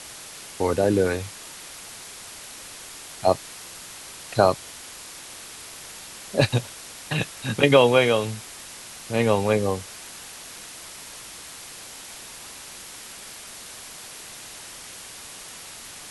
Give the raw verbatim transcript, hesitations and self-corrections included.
โอ้ได้เลยครับครับไม่งงไม่งงไม่งงไม่งง